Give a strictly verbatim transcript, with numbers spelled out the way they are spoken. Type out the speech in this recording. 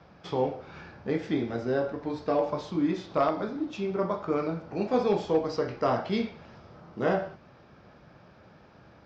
som. Enfim, mas é proposital, eu faço isso, tá? Mas ele timbra bacana. Vamos fazer um som com essa guitarra aqui, né?